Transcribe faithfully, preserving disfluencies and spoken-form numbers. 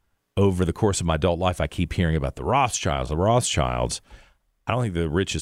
over the course of my adult life, I keep hearing about the Rothschilds, the Rothschilds. I don't think the richest